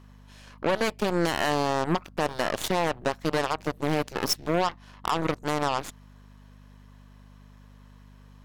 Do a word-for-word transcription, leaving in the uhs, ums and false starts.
ولكن مقتل شاب خلال عطلة نهاية الأسبوع عمره اثنين وعشرين